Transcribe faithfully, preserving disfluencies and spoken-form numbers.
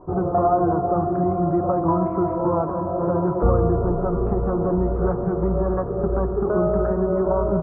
Alles am Fliegen wie bei Grundschulsport. Deine Freunde sind am Kichern, denn ich rappe wie der letzte Beste und du kennst die Rocken.